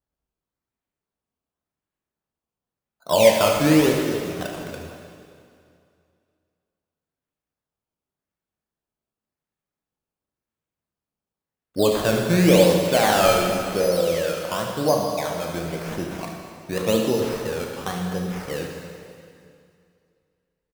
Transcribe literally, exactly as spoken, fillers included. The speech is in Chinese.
哦，考试也太难了。我曾经有在一个好像是万华那边的市场，有合作蛇摊跟蛇